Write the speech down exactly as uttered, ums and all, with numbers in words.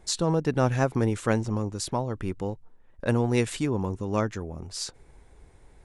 Stoma did not have many friends among the smaller people, and only a few among the larger ones.